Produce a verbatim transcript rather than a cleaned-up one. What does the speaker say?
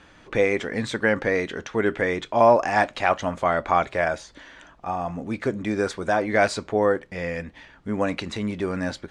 page or Instagram page or Twitter page, all at Couch on Fire Podcast. Um, we couldn't do this without you guys' support, and we want to continue doing this because